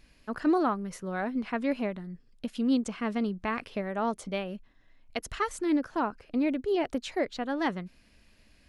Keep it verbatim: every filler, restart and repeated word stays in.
Now come along, Miss Laura, and have your hair done, if you mean to have any back hair at all today. It's past nine o'clock, and you're to be at the church at eleven.